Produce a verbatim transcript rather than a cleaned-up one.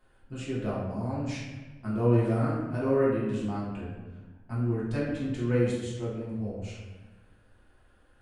Monsieur d'Arbange and Olivain had already dismounted, and were attempting to raise the struggling horse.